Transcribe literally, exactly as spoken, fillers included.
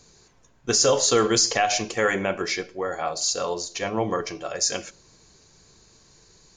The self-service cash and carry membership warehouse sells general merchandise and